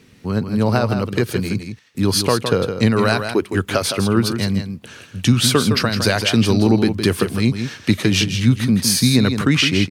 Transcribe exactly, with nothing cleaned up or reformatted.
When you'll have an epiphany, you'll start to interact with your customers and do certain transactions a little bit differently because you can see and appreciate